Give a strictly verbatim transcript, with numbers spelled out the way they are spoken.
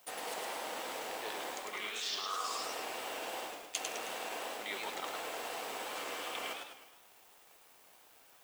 保留します。保留ボタン。